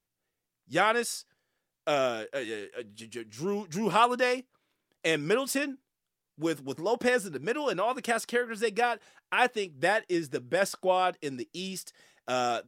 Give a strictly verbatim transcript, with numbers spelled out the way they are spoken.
Giannis, uh, uh, uh, Drew Drew Holiday, and Middleton with, with Lopez in the middle and all the cast of characters they got, I think that is the best squad in the East. Uh,